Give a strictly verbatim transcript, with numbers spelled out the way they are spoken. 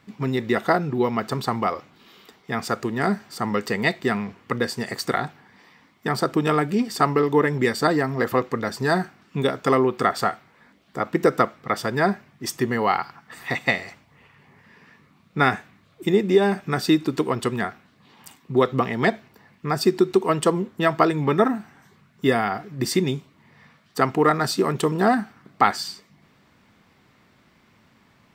menyediakan dua macam sambal. Yang satunya sambal cengek yang pedasnya ekstra. Yang satunya lagi sambal goreng biasa yang level pedasnya nggak terlalu terasa. Tapi tetap rasanya istimewa. Hehe. Nah, ini dia nasi tutuk oncomnya. Buat Bang Emet, nasi tutuk oncom yang paling bener ya di sini. Campuran nasi oncomnya pas.